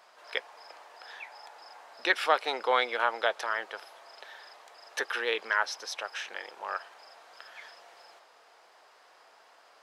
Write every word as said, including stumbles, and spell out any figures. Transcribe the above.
Get, get fucking going. You haven't got time to, to create mass destruction anymore.